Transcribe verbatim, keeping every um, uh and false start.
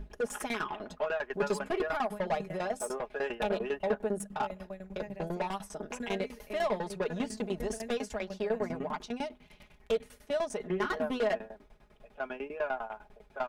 the sound, which is pretty powerful like this, and it opens up, it blossoms, and it fills what used to be this space right here where you're watching it, it fills it, not via... Esta medida está